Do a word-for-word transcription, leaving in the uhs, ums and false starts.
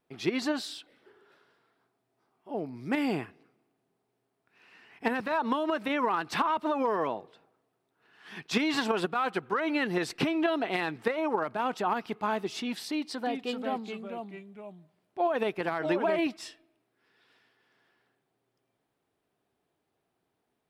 Jesus? Oh, man. And at that moment, they were on top of the world. Jesus was about to bring in his kingdom, and they were about to occupy the chief seats of that, seats kingdom. Of that kingdom. kingdom. Boy, they could hardly Boy, wait.